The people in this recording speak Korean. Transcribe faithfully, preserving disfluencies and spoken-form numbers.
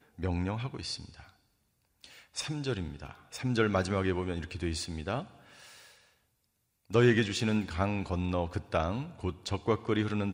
명령하고 있습니다. 삼 절입니다. 삼 절 마지막에 보면 이렇게 되어 있습니다. 너희에게 주시는 강 건너 그 땅 곧 적과 꿀이 흐르는